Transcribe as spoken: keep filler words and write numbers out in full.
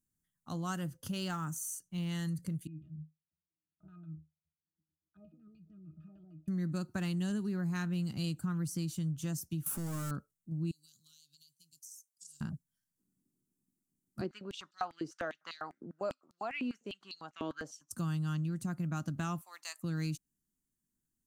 a lot of chaos and confusion. Um, I can read some highlights from your book, but I know that we were having a conversation just before we went live, and I think it's. Uh, I think we should probably start there. What What are you thinking with all this that's going on? You were talking about the Balfour Declaration.